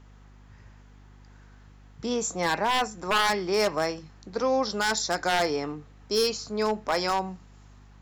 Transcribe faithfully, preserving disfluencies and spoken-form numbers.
Песня раз два левой, дружно шагаем, песню поем.